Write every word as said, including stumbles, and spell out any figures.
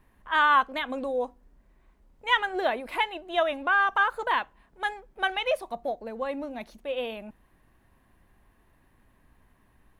อ่าเนี่ยมึงดูเนี่ยมันเหลืออยู่แค่นิดเดียวเองบ้าป้าคือแบบมันมันไม่ได้สกปรกเลยเว้ยมึงอะคิดไปเอง